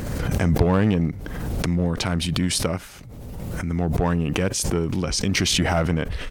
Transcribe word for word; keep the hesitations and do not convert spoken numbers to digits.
and boring, and the more times you do stuff and the more boring it gets, the less interest you have in it.